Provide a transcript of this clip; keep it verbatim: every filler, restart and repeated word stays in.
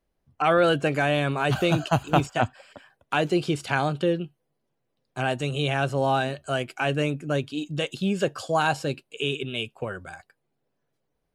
I really think I am. I think he's ta- I think he's talented, and I think he has a lot. Like I think like he, that he's a classic eight and eight quarterback.